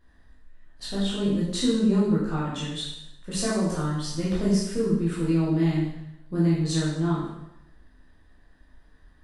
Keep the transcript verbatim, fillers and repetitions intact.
especially the two younger cottagers, for several times they placed food before the old man when they reserved none.